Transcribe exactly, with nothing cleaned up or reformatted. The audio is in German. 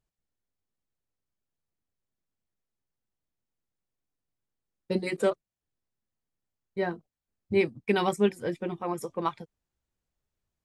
Wenn du jetzt auch, ja. Nee, genau, was wolltest du, also ich wollte noch fragen, was du auch gemacht hast.